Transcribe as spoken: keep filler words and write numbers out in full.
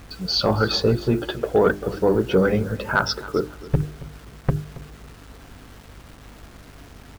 to install her safely to port before rejoining her task group.